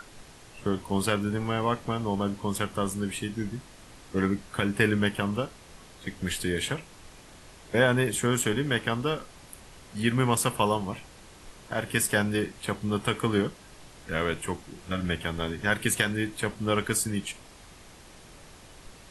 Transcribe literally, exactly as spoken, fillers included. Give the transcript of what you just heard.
Şöyle konsept dediğime bakma, normal bir konsept tarzında bir şey değil. Böyle bir kaliteli mekanda çıkmıştı Yaşar. Ve yani şöyle söyleyeyim, mekanda yirmi masa falan var. Herkes kendi çapında takılıyor. Evet, çok güzel bir mekanda. Herkes kendi çapında rakısını içiyor.